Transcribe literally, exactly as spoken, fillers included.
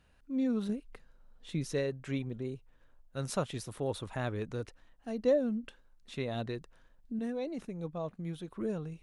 "Music," she said dreamily, and such is the force of habit that I don't, she added, know anything about music really.